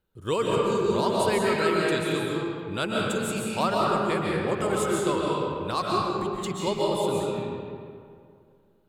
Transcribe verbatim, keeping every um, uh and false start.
రోడ్డుకు రాంగ్ సైడ్లో డ్రైవింగ్ చేస్తూ నన్ను చూసి హారన్ కొట్టే మోటారిస్టులతో నాకు పిచ్చి కోపం వస్తుంది.